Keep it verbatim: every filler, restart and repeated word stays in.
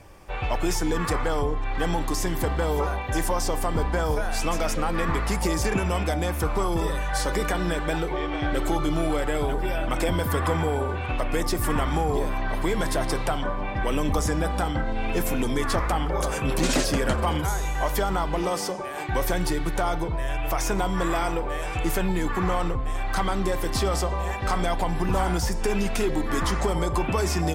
Okay, Slim Jabel, Nemonko Simfebel, if also from a bell, as long as none in the kick is in the nom Ganefe Quill, so they can net bellow, the Kobe Muadel, Makeme Fecomo, Papeche Funamo, we match at a tam, Walongos in the tam, if you make your tam, Pikichi Rapam, Ofiana Boloso, Bofanje Butago, Fasena Melalo, if a new Kunono, come and get a chioso, come out on Bulano, Sitani Cable, Bejuko, Mego Boys in the